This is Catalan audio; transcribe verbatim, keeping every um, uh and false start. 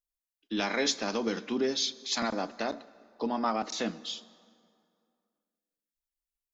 La resta d'obertures s'han adaptat com a magatzems.